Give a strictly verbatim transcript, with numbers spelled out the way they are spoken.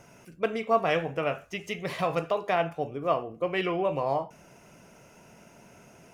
มันมีความหมายกับผม แต่แบบจริง ๆ แมว มันต้องการผมหรือเปล่า ผมก็ไม่รู้อะหมอ